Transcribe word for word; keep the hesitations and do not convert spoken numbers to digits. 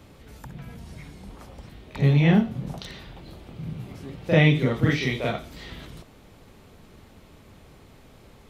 Kenya? Thank you, I appreciate that.